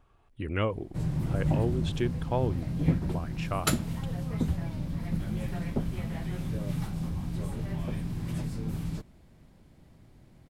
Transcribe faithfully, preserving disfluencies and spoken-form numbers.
You know, I always did call you my child.